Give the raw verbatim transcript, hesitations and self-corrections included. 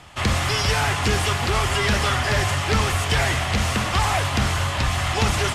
The act is approaching and there is no escape. I must